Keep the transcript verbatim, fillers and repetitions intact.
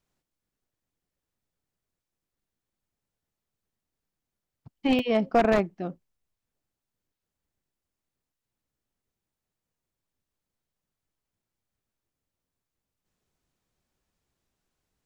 Sí, es correcto.